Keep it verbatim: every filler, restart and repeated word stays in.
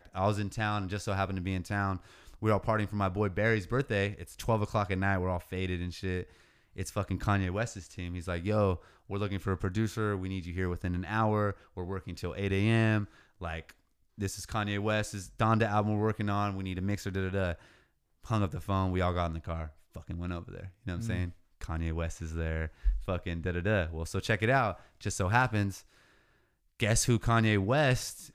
I was in town and just so happened to be in town. We were all partying for my boy Barry's birthday. It's twelve o'clock at night. We're all faded and shit. It's fucking Kanye West's team. He's like, yo, we're looking for a producer. We need you here within an hour. We're working till eight a.m. Like, this is Kanye West's Donda album we're working on. We need a mixer, da da da. Hung up the phone. We all got in the car. Fucking went over there. You know what I'm mm. saying? Kanye West is there. Fucking da da da. Well, so check it out. Just so happens, guess who Kanye West